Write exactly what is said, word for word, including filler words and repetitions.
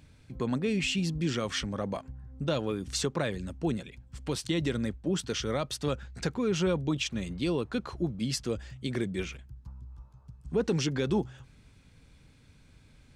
и помогающий сбежавшим рабам. Да, вы все правильно поняли. В постъядерной пустоши рабство такое же обычное дело, как убийство и грабежи. В этом же году